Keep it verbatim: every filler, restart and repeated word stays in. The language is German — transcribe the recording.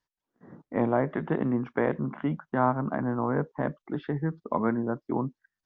Er leitete in den späten Kriegsjahren eine neue päpstliche Hilfsorganisation.